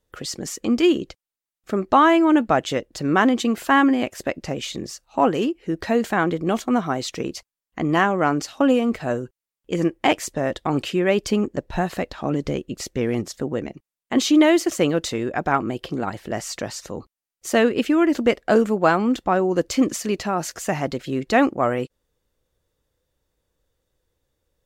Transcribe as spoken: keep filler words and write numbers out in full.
Christmas indeed. From buying on a budget to managing family expectations, Holly, who co-founded Not on the High Street and now runs Holly and Co, is an expert on curating the perfect holiday experience for women. And she knows a thing or two about making life less stressful. So if you're a little bit overwhelmed by all the tinselly tasks ahead of you, don't worry.